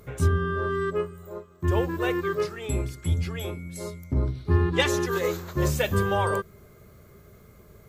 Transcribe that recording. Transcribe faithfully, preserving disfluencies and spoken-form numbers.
Don't let your dreams be dreams. Yesterday is said tomorrow.